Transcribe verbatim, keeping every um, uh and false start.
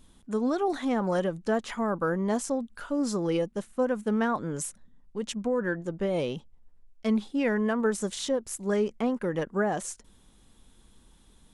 The little hamlet of Dutch Harbor nestled cozily at the foot of the mountains which bordered the bay, and here numbers of ships lay anchored at rest.